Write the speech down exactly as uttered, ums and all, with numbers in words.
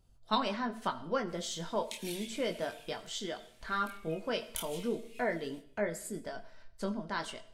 黄伟汉访问的时候明确的表示哦，他不会投入二零二四的总统大选。